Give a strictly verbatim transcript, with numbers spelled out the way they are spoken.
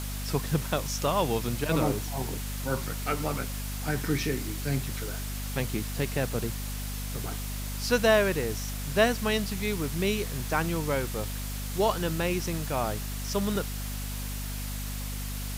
talking about Star Wars and Jedi. Oh, perfect. I love it. I appreciate you. Thank you for that. Thank you. Take care, buddy. Bye-bye. So there it is. There's my interview with me and Daniel Roebuck. What an amazing guy. Someone that